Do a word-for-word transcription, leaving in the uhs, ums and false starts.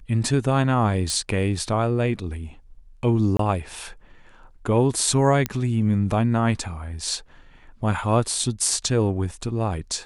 Into thine eyes gazed I lately, O life! Gold saw I gleam in thy night eyes. My heart stood still with delight.